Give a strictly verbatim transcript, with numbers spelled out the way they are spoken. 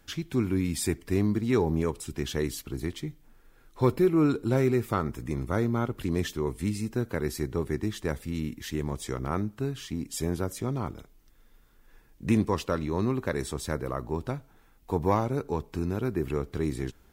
sfârșitul lui septembrie o mie opt sute șaisprezece, hotelul La Elefant din Weimar primește o vizită care se dovedește a fi și emoționantă și senzațională. Din poștalionul care sosea de la Gotha coboară o tânără de vreo treizeci